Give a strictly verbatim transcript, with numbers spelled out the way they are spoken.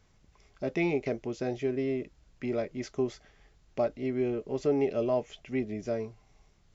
I think it can potentially be like East Coast but it will also need a lot of redesign